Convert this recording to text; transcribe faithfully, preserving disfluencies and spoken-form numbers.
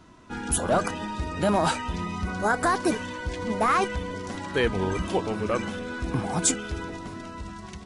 そりゃでも分かってるだい。でもこの村マジ